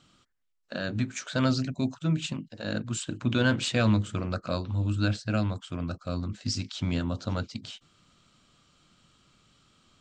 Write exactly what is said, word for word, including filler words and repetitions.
E, bir buçuk sene hazırlık okuduğum için e, bu, sü- bu dönem şey almak zorunda kaldım. Havuz dersleri almak zorunda kaldım. Fizik, kimya, matematik.